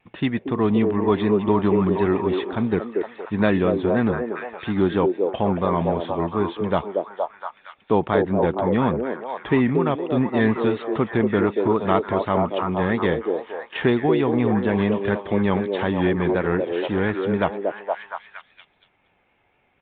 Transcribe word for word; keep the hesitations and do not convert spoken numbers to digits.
티비 토론이 불거진 노령 문제를 의식한 듯 이날 연설에는 비교적 건강한 모습을 보였습니다. 또 바이든 대통령은 퇴임을 앞둔 옌스 스톨텐베르크 나토 사무총장에게 최고 영예 훈장인 대통령 자유의 메달을 수여했습니다.